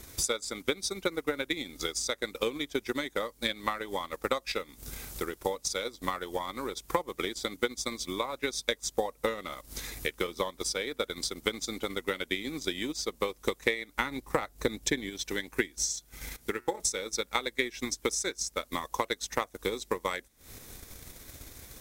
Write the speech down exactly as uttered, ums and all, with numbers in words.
says Saint Vincent and the Grenadines is second only to Jamaica in marijuana production. The report says marijuana is probably Saint Vincent's largest export earner. It goes on to say that in Saint Vincent and the Grenadines, the use of both cocaine and crack continues to increase. The report says that allegations persist that narcotics traffickers provide